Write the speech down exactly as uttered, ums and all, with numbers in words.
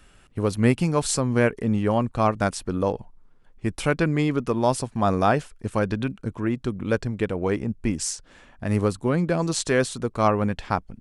He was making off somewhere in yon car that's below. He threatened me with the loss of my life if I didn't agree to let him get away in peace, and he was going down the stairs to the car when it happened.